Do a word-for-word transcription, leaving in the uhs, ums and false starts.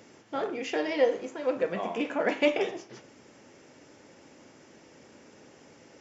!huh! you sure leh the it's not even grammatically correct